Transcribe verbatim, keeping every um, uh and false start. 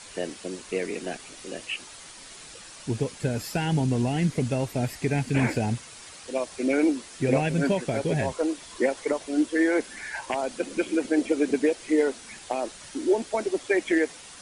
then from the theory of natural selection. We've got uh, Sam on the line from Belfast. Good afternoon, Sam. Good afternoon. You're good live in Talkback. Go ahead. Hawkins. Yes, good afternoon to you. Uh, just, just listening to the debate here. Uh, one point I would say to you,